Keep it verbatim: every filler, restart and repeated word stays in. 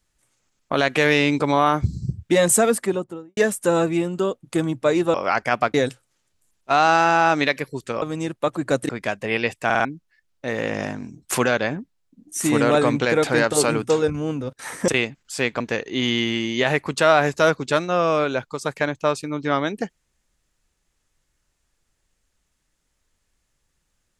Hola Kevin, ¿cómo va? Bien, sabes que el otro día estaba viendo que mi país va Oh, Acá a Paco. venir, Ah, mira que va a justo venir Paco y Catriel. y Catriel está eh, furor, ¿eh? Sí, Furor igual en- creo completo que y en todo, en absoluto. todo el mundo. Sí, sí, conté. ¿Y has escuchado, has estado escuchando las cosas que han estado haciendo últimamente?